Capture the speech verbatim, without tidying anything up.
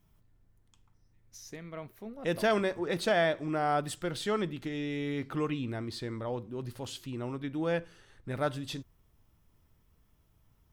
Sembra un fungo e c'è, un, e c'è una dispersione di che, clorina, mi sembra, o, o di fosfina, uno dei due nel raggio di cent...